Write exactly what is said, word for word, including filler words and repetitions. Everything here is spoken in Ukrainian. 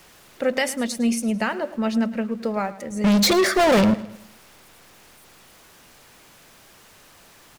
Проте смачний сніданок можна приготувати за лічені хвилини.